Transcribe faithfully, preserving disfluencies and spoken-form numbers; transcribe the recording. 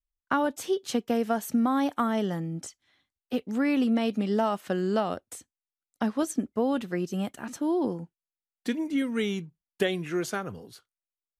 Our teacher gave us My Island. It really made me laugh a lot. I wasn't bored reading it at all. Didn't you read Dangerous Animals?